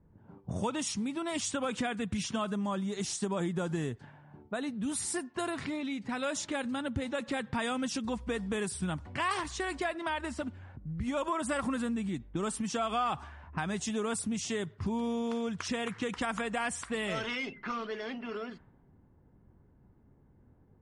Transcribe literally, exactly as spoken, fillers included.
خودش میدونه اشتباه کرده، پیشنهاد مالی اشتباهی داده، ولی دوستت داره، خیلی تلاش کرد، منو پیدا کرد، پیامشو گفت بهت برسونم. قهر چرا کردی مرد حسابی؟ بیا برو سر خونه زندگی. درست میشه آقا، همه چی درست میشه، پول چرک کف دسته. آره کاملا درست.